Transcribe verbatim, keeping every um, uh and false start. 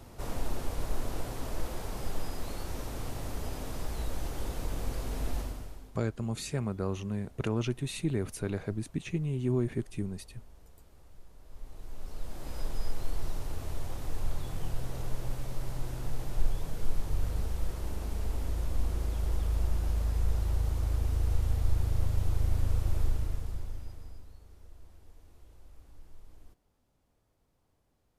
Поэтому все мы должны приложить усилия в целях обеспечения его эффективности.